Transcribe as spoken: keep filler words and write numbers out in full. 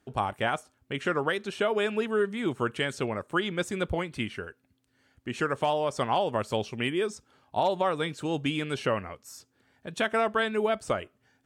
podcast, make sure to rate the show and leave a review for a chance to win a free Missing the Point t-shirt. Be sure to follow us on all of our social medias. All of our links will be in the show notes. And check out our brand new website,